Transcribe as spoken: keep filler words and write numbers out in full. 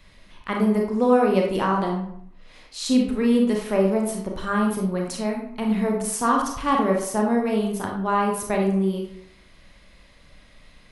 and in the glory of the autumn. She breathed the fragrance of the pines in winter and heard the soft patter of summer rains on wide-spreading leaves.